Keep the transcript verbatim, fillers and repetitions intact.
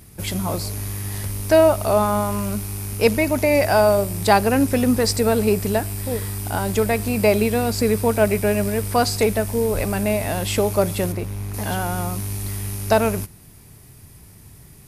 production house तो एबे गोटे जागरण फिल्म फेस्टिवल होता जोटा कि दिल्ली रो सिरीफोर्ट ऑडिटोरियम रे फर्स्ट एटा को माने शो करजंती तार